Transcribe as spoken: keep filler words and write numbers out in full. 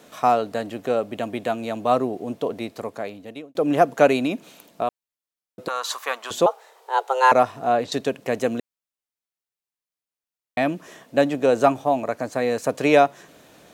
hal dan juga bidang-bidang yang baru untuk diterokai. Jadi untuk melihat perkara ini, Doktor Sufian Jusuf, pengarah Institut Kajian Malaysia, dan juga Zhang Hong, rakan saya Satria,